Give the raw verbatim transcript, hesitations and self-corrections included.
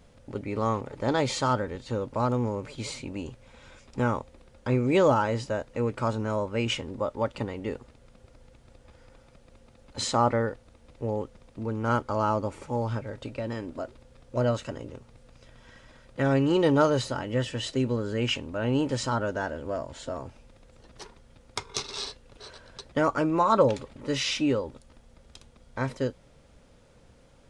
would be longer. Then I soldered it to the bottom of a P C B. Now, I realized that it would cause an elevation, but what can I do? The solder will would not allow the full header to get in, but what else can I do? Now I need another side just for stabilization, but I need to solder that as well, so. Now I modeled this shield after